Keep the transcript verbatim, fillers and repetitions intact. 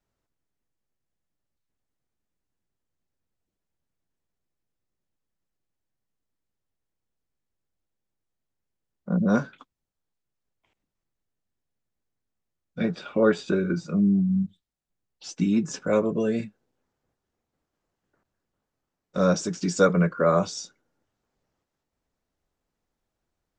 Uh-huh. It's horses. Um, steeds, probably. Uh, sixty-seven across.